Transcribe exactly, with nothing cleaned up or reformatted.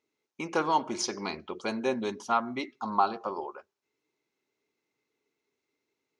Interrompi il segmento prendendo entrambi a male parole.